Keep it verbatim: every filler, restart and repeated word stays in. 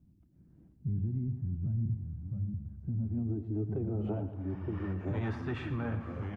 Jeżeli chcę nawiązać do tego, że my jesteśmy